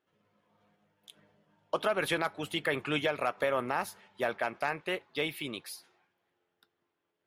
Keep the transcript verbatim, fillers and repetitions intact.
Otra versión acústica incluye al rapero Nas y al cantante Jay Phoenix.